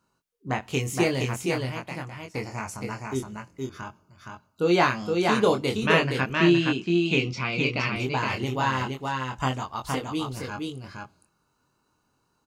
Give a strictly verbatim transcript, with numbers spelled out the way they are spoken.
แบบเคนเซียนเลยครับที่จะให้แต่งให้เศรษฐศาสตร์สำนักสำนักครับนะครับตัวอย่างที่โดดเด่นมากนะครับที่เคนใช้ในการอธิบายเรียกว่าเรียกว่า paradox of saving นะครับ